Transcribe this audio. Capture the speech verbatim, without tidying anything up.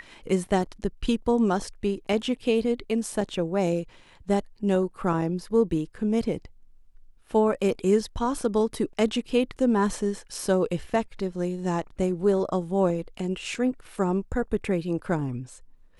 is that the people must be educated in such a way that no crimes will be committed. For it is possible to educate the masses so effectively that they will avoid and shrink from perpetrating crimes.